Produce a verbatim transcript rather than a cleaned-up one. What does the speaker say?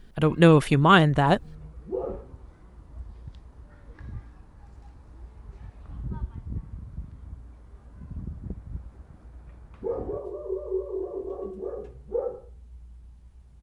I don't know if you mind that.